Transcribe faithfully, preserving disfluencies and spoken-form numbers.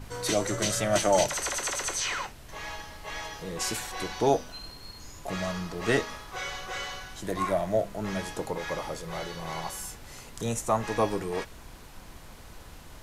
違う曲にしてみましょう。えー、シフトとコマンドで左側も同じところから始まります。インスタントダブルを